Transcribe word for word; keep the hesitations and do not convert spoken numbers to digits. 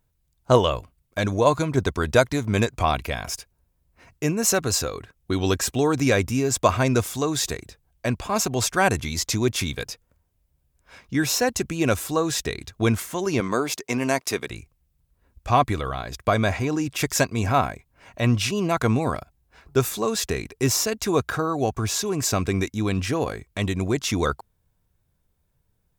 Hello, and welcome to the Productive Minute Podcast. In this episode, we will explore the ideas behind the flow state and possible strategies to achieve it. You're said to be in a flow state when fully immersed in an activity. Popularized by Mihaly Csikszentmihalyi and Gene Nakamura, the flow state is said to occur while pursuing something that you enjoy and in which you are